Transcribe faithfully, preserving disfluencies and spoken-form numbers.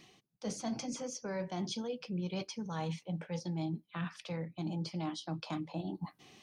The sentences were eventually commuted to life imprisonment after an international campaign.